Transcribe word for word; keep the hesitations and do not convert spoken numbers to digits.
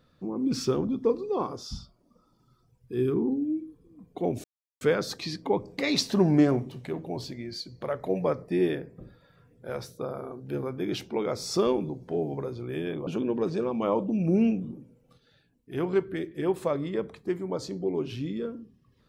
uma missão de todos nós. Eu confesso que qualquer instrumento que eu conseguisse para combater esta verdadeira exploração do povo brasileiro, o jogo no Brasil é o maior do mundo, eu, eu faria porque teve uma simbologia